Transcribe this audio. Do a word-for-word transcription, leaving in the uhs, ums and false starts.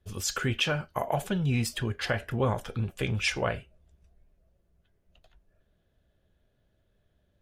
This creature are often used to attract wealth in Feng Shui.